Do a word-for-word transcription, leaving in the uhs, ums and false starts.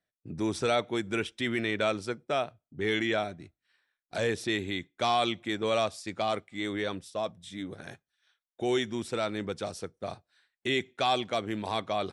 दूसरा कोई दृष्टि भी नहीं डाल सकता, भेड़िया आदि। ऐसे ही काल के द्वारा शिकार किए हुए हम सब जीव हैं, कोई दूसरा नहीं बचा सकता। एक काल का भी महाकाल